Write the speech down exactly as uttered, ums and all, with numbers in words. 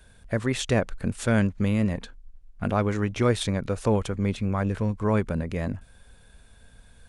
Every step confirmed me in it, and I was rejoicing at the thought of meeting my little Gräuben again.